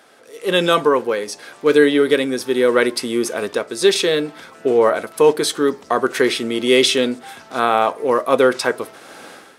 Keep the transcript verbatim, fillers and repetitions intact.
in a number of ways. Whether you are getting this video ready to use at a deposition or at a focus group, arbitration mediation, uh, or other type of